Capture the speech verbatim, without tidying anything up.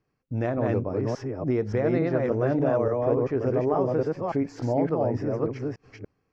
nano device. The advantage of the Landauer approach is that it allows us to treat small devices with